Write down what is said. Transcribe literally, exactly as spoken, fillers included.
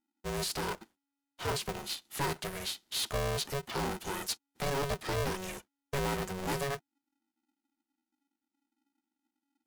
Non-stop. Hospitals, factories, schools, and power plants, they all depend on you, no matter the weather